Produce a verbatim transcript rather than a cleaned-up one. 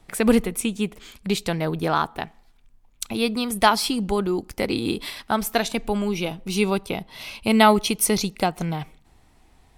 Jak se budete cítit, když to neuděláte? Jedním z dalších bodů, který vám strašně pomůže v životě, je naučit se říkat ne.